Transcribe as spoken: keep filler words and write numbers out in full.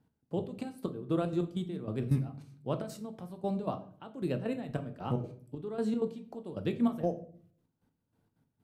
ポッドキャストでウドラジを聞いているわけですが、うん、私のパソコンではアプリが足りないためか、ウドラジを聞くことができません。